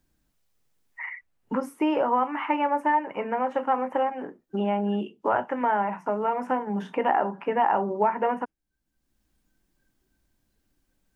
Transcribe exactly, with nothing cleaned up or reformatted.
بصي، هو اهم حاجه مثلا ان انا اشوفها مثلا، يعني وقت ما يحصل لها مثلا مشكله او كده، او واحده مثلا